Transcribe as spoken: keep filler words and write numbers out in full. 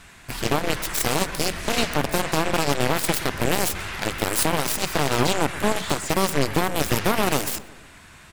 muy importante hombre de negocios japonés, alcanzó la cifra de uno punto tres millones de dólares.